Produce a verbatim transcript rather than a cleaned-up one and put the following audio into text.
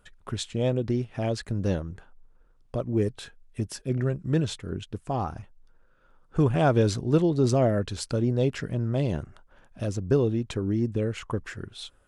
Christianity has condemned, but which its ignorant ministers defy, who have as little desire to study nature and man as ability to read their scriptures.